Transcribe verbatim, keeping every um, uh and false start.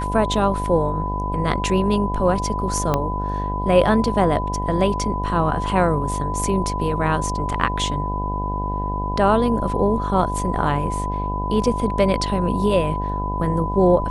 fragile form, in that dreaming, poetical soul, lay undeveloped a latent power of heroism soon to be aroused into action. Darling of all hearts and eyes, Edith had been at home a year when the war of